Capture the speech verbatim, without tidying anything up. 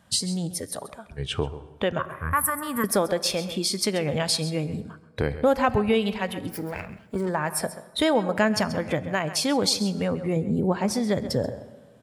是逆着走的，没错，对吧？嗯、那这逆着走的前提是这个人要先愿意嘛？对。如果他不愿意，他就一直拉，一直拉扯。所以我们刚刚讲的忍耐，其实我心里没有愿意，我还是忍着